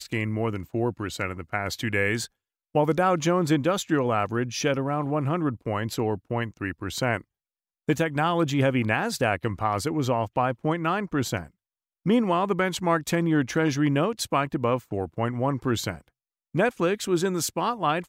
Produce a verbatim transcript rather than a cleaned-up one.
gained more than four percent in the past two days, while the Dow Jones Industrial Average shed around one hundred points, or zero point three percent. The technology-heavy NASDAQ Composite was off by zero point nine percent. Meanwhile, the benchmark ten-year Treasury note spiked above four point one percent. Netflix was in the spotlight